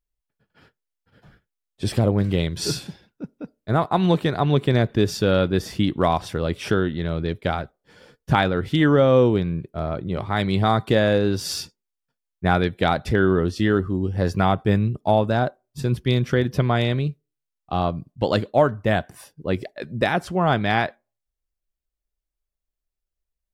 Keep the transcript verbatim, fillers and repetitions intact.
Just got to win games. And I'm looking, I'm looking at this, uh, this Heat roster. Like, sure, you know, they've got Tyler Hero and, uh, you know, Jaime Jaquez. Now they've got Terry Rozier, who has not been all that since being traded to Miami. Um, but like our depth, like that's where I'm at.